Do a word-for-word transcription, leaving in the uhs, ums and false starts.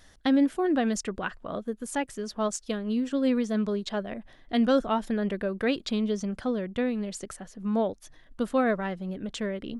I'm informed by Mister Blackwell that the sexes, whilst young, usually resemble each other, and both often undergo great changes in colour during their successive moults, before arriving at maturity.